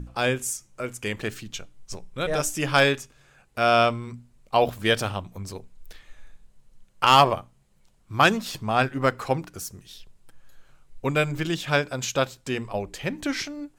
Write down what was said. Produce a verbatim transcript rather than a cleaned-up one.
als, als Gameplay-Feature. So, ne? Ja. Dass die halt ähm, auch Werte haben und so. Aber manchmal überkommt es mich. Und dann will ich halt anstatt dem Authentischen